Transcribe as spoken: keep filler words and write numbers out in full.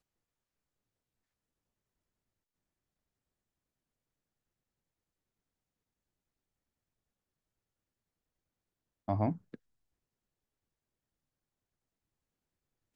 اها.